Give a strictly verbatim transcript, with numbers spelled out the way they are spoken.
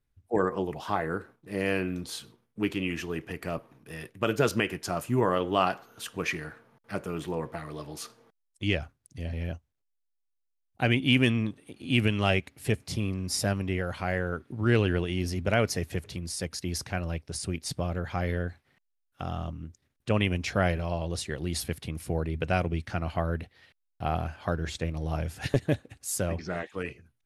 or a little higher, and we can usually pick up it. But it does make it tough. You are a lot squishier at those lower power levels. Yeah, yeah, yeah. I mean, even even like fifteen seventy or higher, really, really easy. But I would say fifteen sixty is kind of like the sweet spot or higher. Um, don't even try at all unless you're at least fifteen forty, but that'll be kind of hard, uh, harder staying alive. So exactly.